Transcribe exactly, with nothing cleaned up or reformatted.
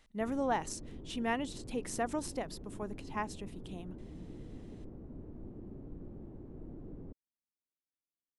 Nevertheless, she managed to take several steps before the catastrophe came.